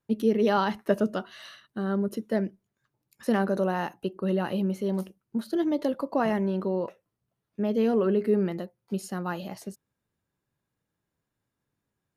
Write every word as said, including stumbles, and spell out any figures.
kirjaa, että tota, ää, mut sitten sen alkoi tulee pikkuhiljaa ihmisiä, mut musta tuntuu, että meitä oli koko ajan niinku, meitä ei ollut yli kymmentä missään vaiheessa.